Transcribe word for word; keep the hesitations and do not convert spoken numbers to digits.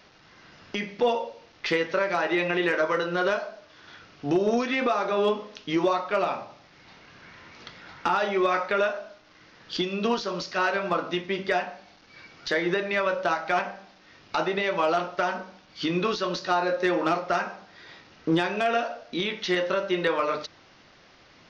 ഇപ്പോൾ ക്ഷേത്ര കാര്യങ്ങളിൽ ഇടപെടുന്നത് ഭൂരിഭാഗവും യുവാക്കളാണ്. ആ യുവാക്കള് ഹിന്ദു സംസ്കാരം വർദ്ധിപ്പിക്കാൻ, ചൈതന്യവത്താക്കാൻ, അതിനെ വളർത്താൻ, ഹിന്ദു സംസ്കാരത്തെ ഉണർത്താൻ ഞങ്ങൾ ഈ ക്ഷേത്രത്തിൻ്റെ വളർച്ച